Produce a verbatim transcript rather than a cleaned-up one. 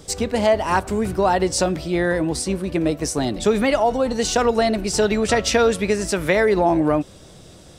Skip ahead after we've glided some here, and we'll see if we can make this landing. So we've made it all the way to the shuttle landing facility, which I chose because it's a very long run.